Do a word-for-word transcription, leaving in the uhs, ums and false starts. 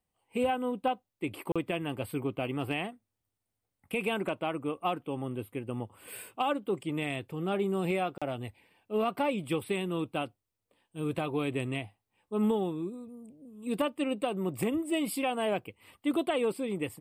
部屋の歌って聞こえたりなんかすることありません？経験ある方ある、あると思うんですけれども、ある時ね、隣の部屋からね、若い女性の歌、歌声でね、もう、歌ってる歌はもう全然知らないわけ。ということは要するにです